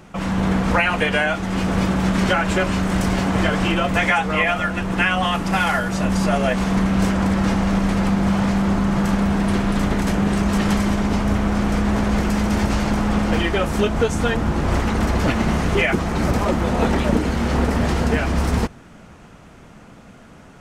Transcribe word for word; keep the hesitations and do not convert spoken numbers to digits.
Rounded out. Gotcha. You got to heat up. They got yeah, they're nylon tires, and so they. Are you gonna flip this thing? Yeah. Yeah.